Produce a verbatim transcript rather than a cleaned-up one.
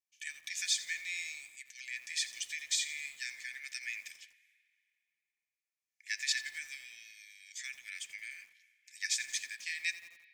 Τι θα σημαίνει η πολυετής υποστήριξη για μηχανήματα με Intel? Γιατί σε επίπεδο hardware, ας πούμε, για service και τέτοια είναι